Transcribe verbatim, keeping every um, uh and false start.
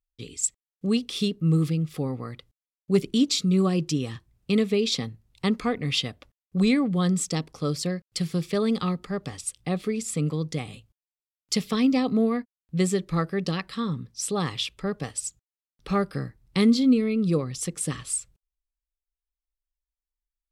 we keep moving forward. With each new idea, innovation, and partnership, we're one step closer to fulfilling our purpose every single day. To find out more, visit parker.com slash purpose. Parker, engineering your success.